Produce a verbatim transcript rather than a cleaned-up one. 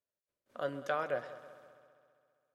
An dara